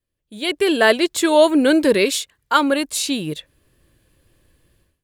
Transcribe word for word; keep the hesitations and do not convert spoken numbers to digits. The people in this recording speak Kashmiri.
ییٚتہِ للہِ چوو نُندٕ ریش امرٮ۪ت شیٖر۔